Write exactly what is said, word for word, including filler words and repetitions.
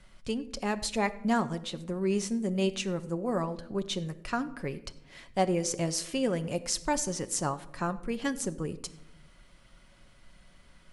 Distinct abstract knowledge of the reason, the nature of the world, which in the concrete, that is, as feeling, expresses itself comprehensibly to